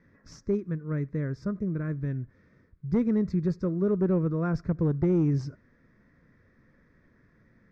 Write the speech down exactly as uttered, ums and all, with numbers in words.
statement right there is something that I've been digging into just a little bit over the last couple of days.